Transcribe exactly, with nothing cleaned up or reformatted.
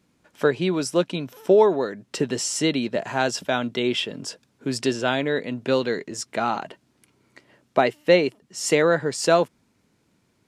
For he was looking forward to the city that has foundations, whose designer and builder is God. By faith, Sarah herself